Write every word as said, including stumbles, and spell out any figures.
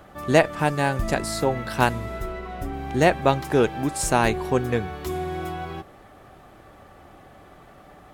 และพระนางจะทรงครรภ์และบังเกิดบุตรชายคนหนึ่ง